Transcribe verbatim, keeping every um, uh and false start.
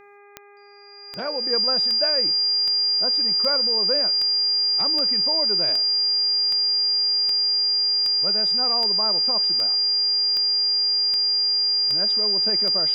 That will be a blessed day. That's an incredible event. I'm looking forward to that. But that's not all the Bible talks about. And that's where we'll take up our